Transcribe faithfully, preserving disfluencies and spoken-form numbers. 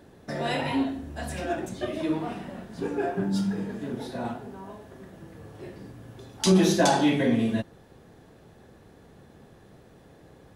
Try again. That's good. You'll start. We'll just start. You bring it in there.